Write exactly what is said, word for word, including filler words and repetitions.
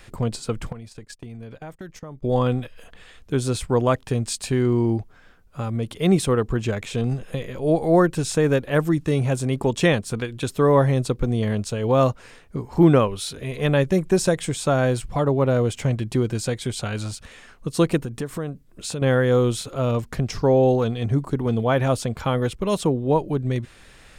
consequences of twenty sixteen, that after Trump won, there's this reluctance to uh, make any sort of projection or, or to say that everything has an equal chance, that it just throw our hands up in the air and say, well, who knows? And I think this exercise, part of what I was trying to do with this exercise is let's look at the different scenarios of control and, and who could win the White House and Congress, but also what would maybe